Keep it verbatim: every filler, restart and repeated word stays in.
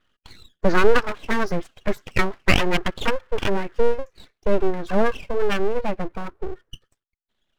Besondere Vorsicht ist auch bei einer bekannten Allergie gegen Sulfonamide geboten.